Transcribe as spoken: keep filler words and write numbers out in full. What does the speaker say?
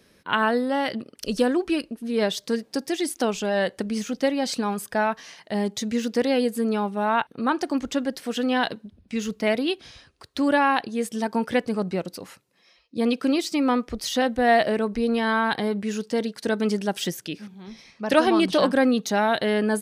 Ale ja lubię, wiesz, to, to też jest to, że ta biżuteria śląska e, czy biżuteria jedzeniowa, mam taką potrzebę tworzenia biżuterii, która jest dla konkretnych odbiorców. Ja niekoniecznie mam potrzebę robienia biżuterii, która będzie dla wszystkich. Mhm. Trochę mądrze. Mnie to ogranicza na